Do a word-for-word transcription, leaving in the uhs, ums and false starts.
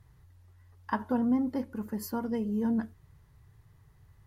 Actualmente es profesor de guion.